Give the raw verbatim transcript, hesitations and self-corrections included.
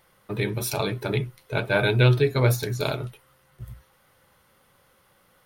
karanténba szállítani, tehát elrendelték a vesztegzárat.